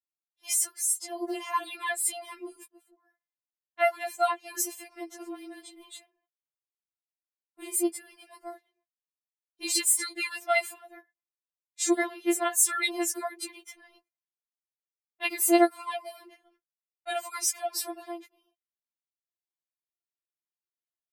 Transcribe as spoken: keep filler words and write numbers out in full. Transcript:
He's so still, but had you not seen him move before, I would have thought he was a figment of my imagination. What is he doing in the garden? He should still be with my father. Surely he's not serving his guard duty tonight. I consider calling down to him, but a voice comes from behind me.